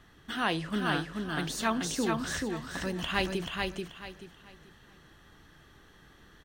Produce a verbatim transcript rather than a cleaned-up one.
Hai hwnna, mae'n llawn llwch, a byddai'n rhaid i rhaid i rhaid i